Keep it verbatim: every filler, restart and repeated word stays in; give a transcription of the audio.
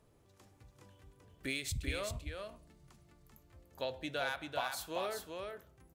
Paste, Paste here. here. Copy the Copy app the password. password.